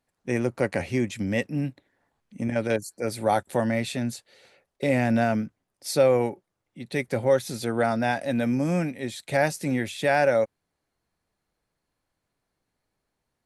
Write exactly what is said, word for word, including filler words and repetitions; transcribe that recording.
They look like a huge mitten, you know, those those rock formations. And um, so you take the horses around that, and the moon is casting your shadow